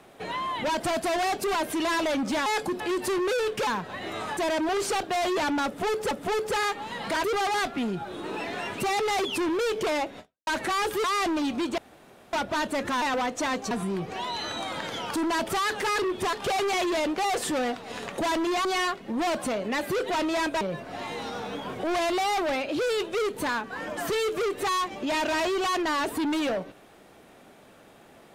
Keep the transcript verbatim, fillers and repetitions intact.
Watoto wetu wasilale njaa. Itumika teremusha bei ya mafuta futa gariwa wapi? Tena itumike wakazi ani vijana wapate kaya wachache. Tunataka mta Kenya iendeshwe kwa niaba wote na si kwa niaba. Uelewe hii vita si vita ya Raila na Azimio.